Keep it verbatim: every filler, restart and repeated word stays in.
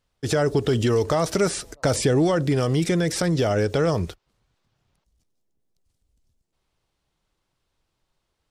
Qarku të Gjirokastrës ka sqaruar dinamiken e kësaj ngjarje të rëndë.